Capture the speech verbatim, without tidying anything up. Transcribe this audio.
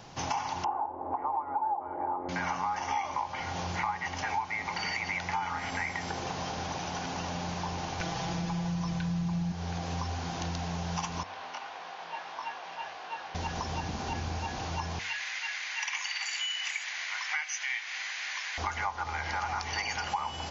Good job, double oh seven. I'm seeing it as well.